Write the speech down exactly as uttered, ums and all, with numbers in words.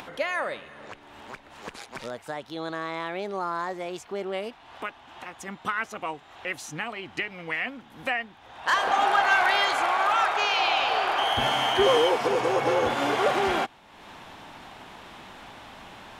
Gary! Looks like you and I are in-laws, eh, Squidward? But that's impossible. If Snelly didn't win, then... And the winner is Rocky!